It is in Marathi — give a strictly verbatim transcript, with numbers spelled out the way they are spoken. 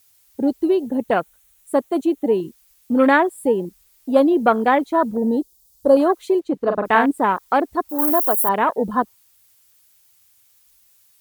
ऋत्विक घटक, सत्यजित रे, मृणाल सेन यांनी बंगालच्या भूमीत प्रयोगशील चित्रपटांचा अर्थपूर्ण पसारा उभा